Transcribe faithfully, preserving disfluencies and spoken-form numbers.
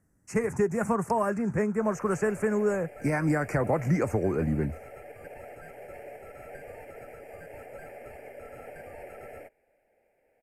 Chef, det er derfor, du får alle dine penge. Det må du sgu da selv finde ud af. Jamen, jeg kan jo godt lide at få råd alligevel.